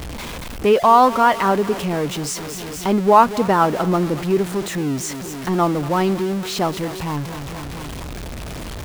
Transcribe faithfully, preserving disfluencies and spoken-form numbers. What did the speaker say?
They all got out of the carriages and walked about among the beautiful trees and on the winding, sheltered path.